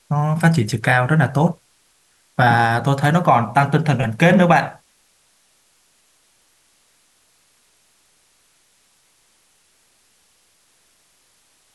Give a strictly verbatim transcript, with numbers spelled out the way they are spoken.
nó phát triển chiều cao rất là tốt, và tôi thấy nó còn tăng tinh thần đoàn kết nữa bạn.